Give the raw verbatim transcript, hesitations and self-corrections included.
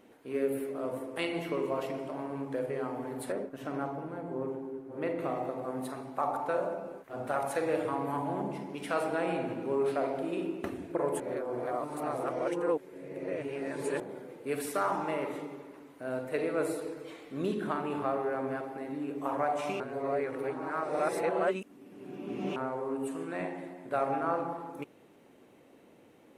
եւ այն ինչ որ Վաշինգտոնում տեղի ունեցել, նշանակում է, որ մեր քաղաքականության տակտը դարձել է համահունչ միջազգային որոշակի պրոցես, եւ սա մեր թերևս մի քանի հարյուրամյակների առաջին հնարավորությունն է դառնալ